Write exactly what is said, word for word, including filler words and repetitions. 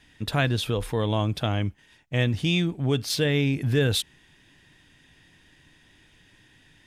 in Titusville for a long time, and he would say this: